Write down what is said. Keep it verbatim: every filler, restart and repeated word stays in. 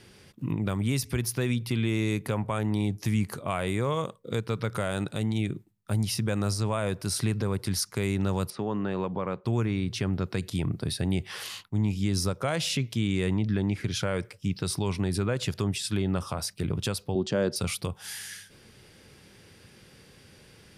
Там есть представители компании Twig точка ай о. Это такая, они, они себя называют исследовательской инновационной лабораторией, чем-то таким. То есть они, у них есть заказчики, и они для них решают какие-то сложные задачи, в том числе и на Haskell. Вот сейчас получается, что